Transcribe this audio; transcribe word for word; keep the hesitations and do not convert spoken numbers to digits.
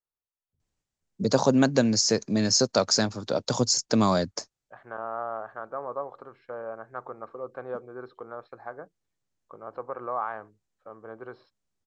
بتاخد مادة من الست من الست أقسام، فبتبقى بتاخد ست مواد. احنا احنا عندنا موضوع مختلف شوية، يعني احنا كنا في الأولى والتانية بندرس كلنا نفس الحاجة. كنا نعتبر اللي هو عام، فبندرس